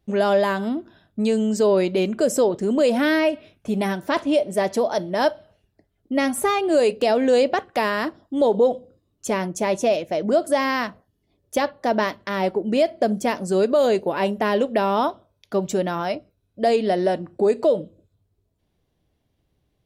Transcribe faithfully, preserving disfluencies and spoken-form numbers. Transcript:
lo lắng, nhưng rồi đến cửa sổ thứ mười hai thì nàng phát hiện ra chỗ ẩn nấp. Nàng sai người kéo lưới bắt cá, mổ bụng. Chàng trai trẻ phải bước ra. Chắc các bạn ai cũng biết tâm trạng rối bời của anh ta lúc đó. Công chúa nói, đây là lần cuối cùng.